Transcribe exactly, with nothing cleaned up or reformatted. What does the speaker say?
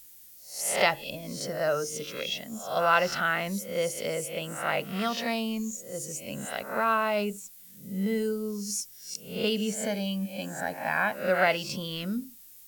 step into those situations. A lot of times this is things like meal trains, this is things like rides, moves, babysitting, things like that. The Ready team